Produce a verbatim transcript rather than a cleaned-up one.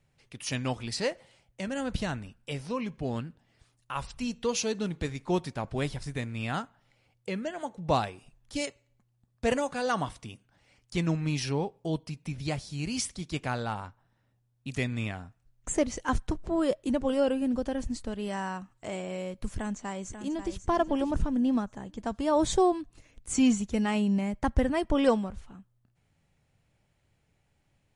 και τους ενόχλησε, εμένα με πιάνει. Εδώ λοιπόν, αυτή η τόσο έντονη παιδικότητα που έχει αυτή η ταινία, εμένα με ακουμπάει και περνάω καλά με αυτήν. Και νομίζω ότι τη διαχειρίστηκε και καλά η ταινία. Ξέρεις, αυτό που είναι πολύ ωραίο γενικότερα στην ιστορία ε, του franchise, franchise είναι ότι έχει πάρα πολύ όμορφα μηνύματα και τα οποία όσο τσίζι και να είναι, τα περνάει πολύ όμορφα.